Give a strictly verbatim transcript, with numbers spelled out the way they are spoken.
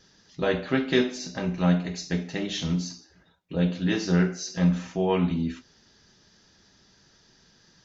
Like crickets and like expectations, like lizards and four-leaf